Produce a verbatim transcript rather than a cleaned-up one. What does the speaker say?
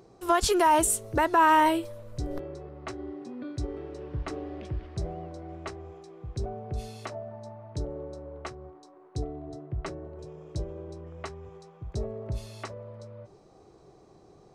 for watching, guys. Bye bye.